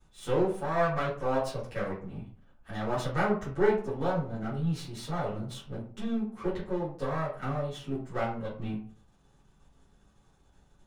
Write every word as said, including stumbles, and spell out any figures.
So far my thoughts had carried me, and I was about to break the long and uneasy silence when two critical dark eyes looked round at me.